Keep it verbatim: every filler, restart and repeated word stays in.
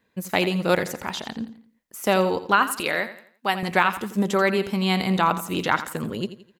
fighting voter suppression. So last year, when the draft of the majority opinion in Dobbs v. Jackson leaked,